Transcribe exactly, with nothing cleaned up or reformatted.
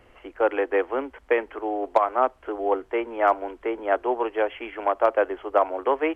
Țicările de vânt pentru Banat, Oltenia, Muntenia, Dobrogea și jumătatea de sud a Moldovei